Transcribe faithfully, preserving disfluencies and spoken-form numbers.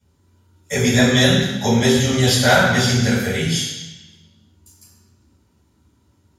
Evidentment, com més lluny està, més interfereix.